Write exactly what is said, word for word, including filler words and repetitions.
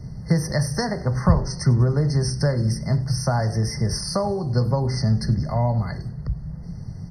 His aesthetic approach to religious studies emphasizes his sole devotion to the Almighty.